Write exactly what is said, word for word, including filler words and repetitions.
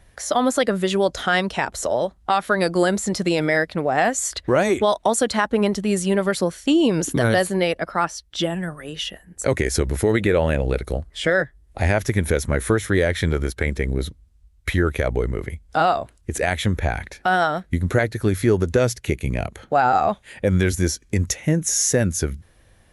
It's almost like a visual time capsule, offering a glimpse into the American West. Right. While also tapping into these universal themes that nice. resonate across generations. Okay, so before we get all analytical. Sure. I have to confess, my first reaction to this painting was pure cowboy movie. Oh. It's action-packed. Uh-huh. You can practically feel the dust kicking up. Wow. And there's this intense sense of